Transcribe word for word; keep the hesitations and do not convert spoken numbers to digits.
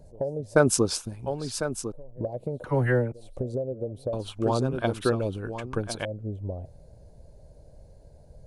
Only senseless things, only senseless, lacking coherence, presented themselves one after another to Prince Andrew's mind.